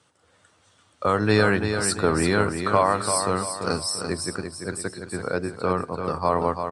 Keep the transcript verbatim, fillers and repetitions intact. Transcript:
Earlier in his career, Karl served as executive editor of the Harvard